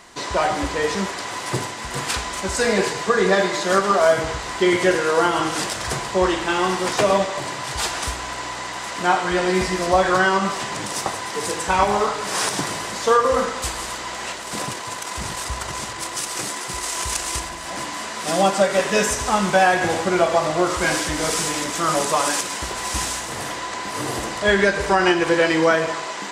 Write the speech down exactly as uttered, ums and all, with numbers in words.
Documentation. This thing is a pretty heavy server. I've gauged it at around forty pounds or so. Not real easy to lug around. It's a tower server. And once I get this unbagged, we'll put it up on the workbench and go through the internals on it. There we got the front end of it anyway.